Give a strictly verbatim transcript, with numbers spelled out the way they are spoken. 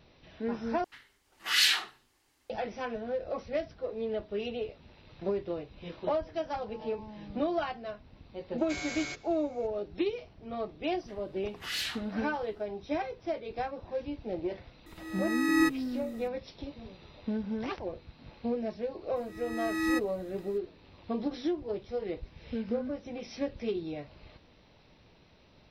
Угу. Александр Ошвецку не напоили водой. Он сказал бы им, ну ладно, это... будете бить у воды, но без воды. Угу. Халы кончаются, река выходит наверх. Вот и все, девочки. Угу. Вот. Он жил, он жил, он жил, он же был, он был живой человек. Угу. Его были святые.